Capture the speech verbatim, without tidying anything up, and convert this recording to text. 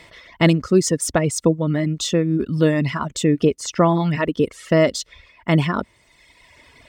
an inclusive space for women to learn how to get strong, how to get fit, and how